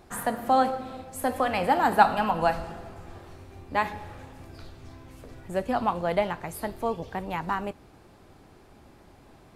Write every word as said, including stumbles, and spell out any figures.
Sân phơi. Sân phơi này rất là rộng nha mọi người. Đây. Giới thiệu mọi người đây là cái sân phơi của căn nhà ba mươi